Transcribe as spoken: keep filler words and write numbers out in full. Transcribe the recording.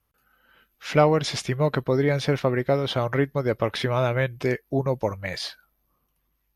Flowers estimó que podrían ser fabricados a un ritmo de aproximadamente uno por mes.